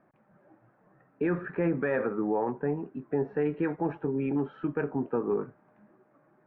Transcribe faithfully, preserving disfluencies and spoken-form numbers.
Eu fiquei bêbado ontem e pensei que eu construí um supercomputador.